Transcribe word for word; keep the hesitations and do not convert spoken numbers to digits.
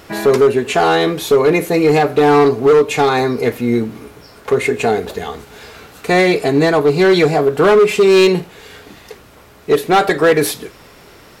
So there's your chimes. So anything you have down will chime if you push your chimes down. Okay, and then over here you have a drum machine. It's not the greatest